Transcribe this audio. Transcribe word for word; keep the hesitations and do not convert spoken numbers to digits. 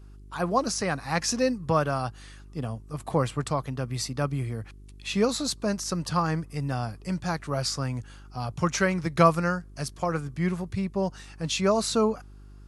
I want to say on accident, but, uh, you know, of course, we're talking W C W here. She also spent some time in uh, Impact Wrestling, uh, portraying the Governor as part of the Beautiful People, and she also